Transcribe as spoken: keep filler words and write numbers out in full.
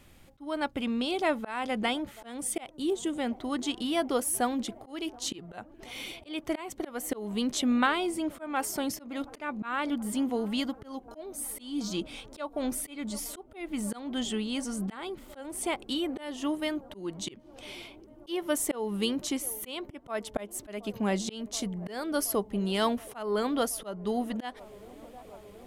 Atua na primeira vara da infância e juventude e adoção de Curitiba. Ele traz para você, ouvinte, mais informações sobre o trabalho desenvolvido pelo CONCIGE, que é o Conselho de Supervisão dos Juízos da Infância e da Juventude. E você, ouvinte, sempre pode participar aqui com a gente, dando a sua opinião, falando a sua dúvida.